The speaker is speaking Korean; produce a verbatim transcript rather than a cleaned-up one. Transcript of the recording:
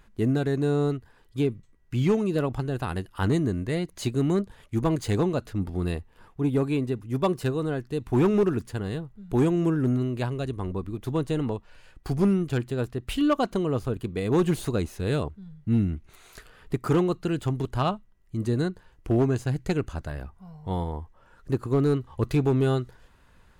옛날에는 이게 미용이다라고 판단해서 안, 했, 안 했는데 지금은 유방 재건 같은 부분에 우리 여기 이제 유방 재건을 할 때 보형물을 넣잖아요. 음. 보형물을 넣는 게 한 가지 방법이고 두 번째는 뭐 부분 절제할 때 필러 같은 걸 넣어서 이렇게 메워줄 수가 있어요. 음. 음. 근데 그런 것들을 전부 다 이제는 보험에서 혜택을 받아요. 어. 어. 근데 그거는 어떻게 보면